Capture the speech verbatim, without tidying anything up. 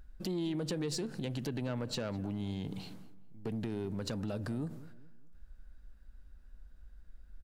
Seperti macam biasa yang kita dengar macam bunyi benda macam belaga.